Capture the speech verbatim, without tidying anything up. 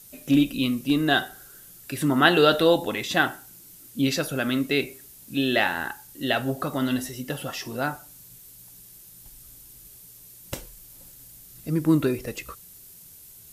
clic y entienda que su mamá lo da todo por ella y ella solamente la, la busca cuando necesita su ayuda. Es mi punto de vista, chicos.